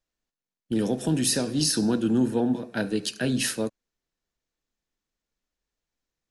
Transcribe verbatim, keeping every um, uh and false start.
Il reprend du service au mois de novembre avec Haïfa.